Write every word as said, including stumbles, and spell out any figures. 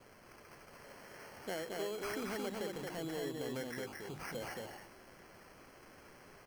Alright, so let's see how much I contaminated my metric.